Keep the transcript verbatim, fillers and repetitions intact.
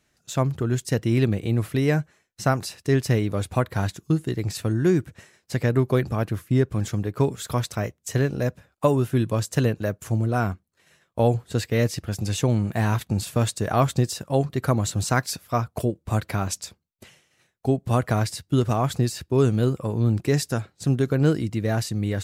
som du har lyst til at dele med endnu flere, samt deltage i vores podcast Udviklingsforløb, så kan du gå ind på radio fire punktum d k skråstreg talentlab og udfylde vores Talentlab-formular. Og så skal jeg til præsentationen af aftens første afsnit, og det kommer som sagt fra Gro Podcast. Gro Podcast byder på afsnit både med og uden gæster, som dykker ned i diverse mere